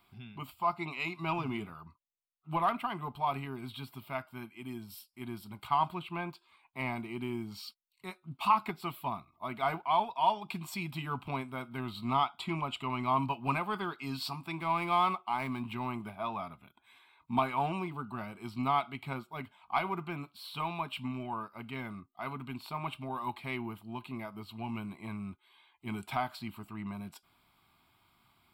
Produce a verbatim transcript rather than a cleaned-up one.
hmm. with fucking eight millimeter. What I'm trying to applaud here is just the fact that it is it is an accomplishment, and it is it, pockets of fun. Like I, I'll I'll concede to your point that there's not too much going on, but whenever there is something going on, I'm enjoying the hell out of it. My only regret is not because, like, I would have been so much more. Again, I would have been so much more okay with looking at this woman in in a taxi for three minutes.